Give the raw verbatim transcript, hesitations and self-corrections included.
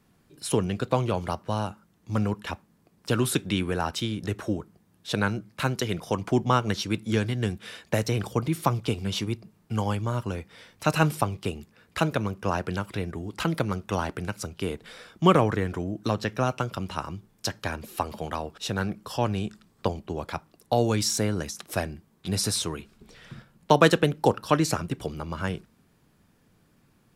ส่วนหนึ่งก็ต้องยอมรับว่ามนุษย์ครับจะรู้สึกดีเวลาที่ได้พูดฉะนั้นท่านจะเห็นคนพูดมากในชีวิตเยอะนิดนึงแต่จะเห็นคนที่ฟังเก่งในชีวิตน้อยมากเลยถ้าท่านฟังเก่งท่านกำลังกลายเป็นนักเรียนรู้ท่านกำลังกลายเป็นนักสังเกตเมื่อเราเรียนรู้เราจะกล้าตั้งคำถามจากการฟังของเราฉะนั้นข้อนี้ตรงตัวครับ always say less than necessary ต่อไปจะเป็นกฎข้อที่สามที่ผมนำมาให้